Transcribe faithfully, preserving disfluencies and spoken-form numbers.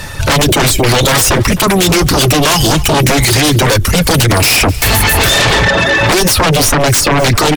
Une étoile suivante, un ciel plutôt lumineux pour demain, retour de gris et de la pluie pour dimanche. Bonne soirée de Saint-Maxime, l'école